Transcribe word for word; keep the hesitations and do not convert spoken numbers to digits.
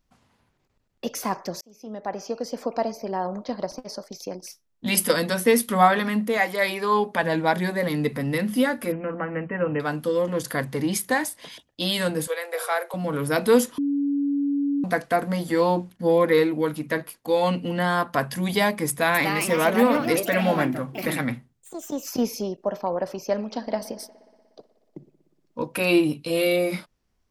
Exacto, sí, sí, me pareció que se fue para ese lado. Muchas gracias, oficial. Listo, entonces probablemente haya ido para el barrio de la Independencia, que es normalmente donde van todos los carteristas y donde suelen dejar como los datos. Contactarme yo por el walkie-talkie con una patrulla que está en ese barrio. Espera un momento, déjame. Sí, sí, sí, sí, por favor, oficial, muchas gracias. Ok, eh,